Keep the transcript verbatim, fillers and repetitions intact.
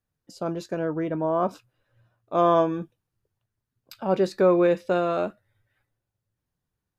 So I'm just going to read them off. Um, I'll just go with uh,